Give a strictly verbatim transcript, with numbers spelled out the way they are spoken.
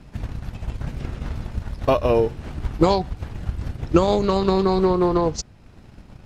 Uh-oh. No. No, no, no, no, no, no, no.